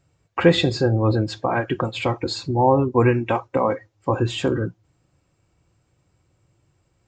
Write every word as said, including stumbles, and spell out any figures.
Christensen was inspired to construct a small wooden duck toy for his children.